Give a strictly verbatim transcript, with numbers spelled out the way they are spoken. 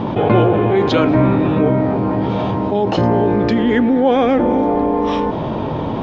Mỗi trần một hộp hồn đi mua